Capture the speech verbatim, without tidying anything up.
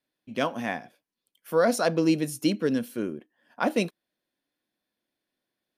we don't have. For us, I believe it's deeper than food. I think